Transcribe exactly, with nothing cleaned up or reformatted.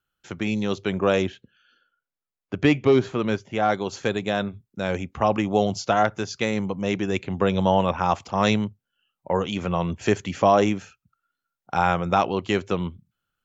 Fabinho's been great. The big boost for them is Thiago's fit again. Now, he probably won't start this game, but maybe they can bring him on at half time or even on fifty-five. Um, and that will give them